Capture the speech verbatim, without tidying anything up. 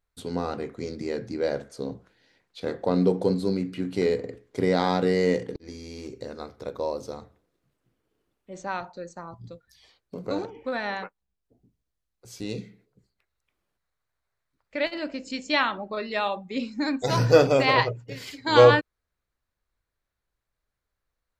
consumare, quindi è diverso. Cioè, quando consumi più che creare, lì è un'altra cosa. Esatto, esatto. Vabbè, Comunque, sì. credo che ci siamo con gli hobby. Non so se, se ci sono Va